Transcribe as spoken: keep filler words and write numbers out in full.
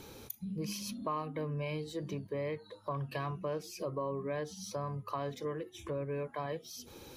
This sparked a major debate on campus about racism, cultural stereotypes.